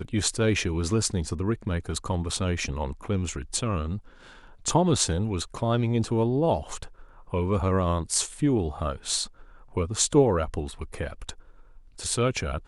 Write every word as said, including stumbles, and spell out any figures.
that Eustacia was listening to the Rickmakers' conversation on Clem's return, Thomasin was climbing into a loft over her aunt's fuel house, where the store apples were kept, to search at